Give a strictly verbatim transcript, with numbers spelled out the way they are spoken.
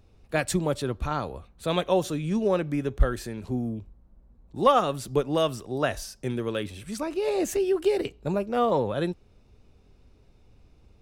got too much of the power. So I'm like, oh, so you want to be the person who loves, but loves less in the relationship. She's like, yeah, see, you get it. I'm like, no, I didn't.